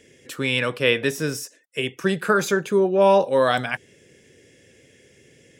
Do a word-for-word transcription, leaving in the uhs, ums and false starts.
between, okay, this is a precursor to a wall, or I'm actually